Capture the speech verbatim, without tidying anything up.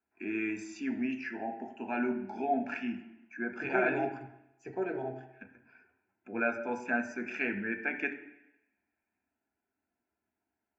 Et si oui, tu remporteras le grand prix. Tu es prêt à aller? C'est quoi le grand prix? Pour l'instant, c'est un secret, mais t'inquiète.